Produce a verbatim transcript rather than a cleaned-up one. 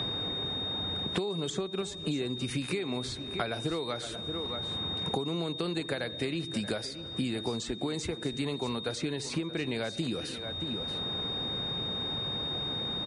todos nosotros identifiquemos a las drogas con un montón de características y de consecuencias que tienen connotaciones siempre negativas.